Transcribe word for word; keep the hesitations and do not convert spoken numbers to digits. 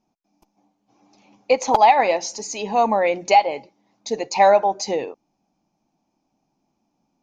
It's hilarious to see Homer indebted to the Terrible Two.